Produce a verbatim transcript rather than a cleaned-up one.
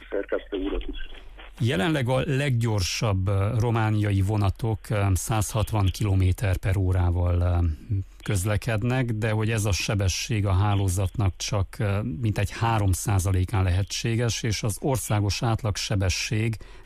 szerkesztő urat is. Jelenleg a leggyorsabb romániai vonatok száz hatvan kilométer per órával közlekednek, de hogy ez a sebesség a hálózatnak csak mintegy három százalékán lehetséges, és az országos átlag sebesség